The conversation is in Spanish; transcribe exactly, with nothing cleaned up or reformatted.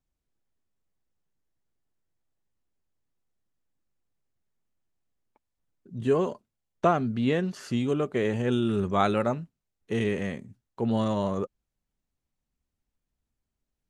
Yo también sigo lo que es el Valorant. eh, como